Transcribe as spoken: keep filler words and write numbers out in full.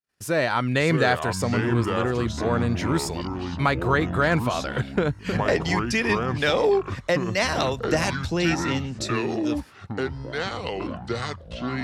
Say, I'm named Say, after I'm someone named who was literally born in Jerusalem. My great-grandfather. And you didn't know? And now that plays into the... And now that plays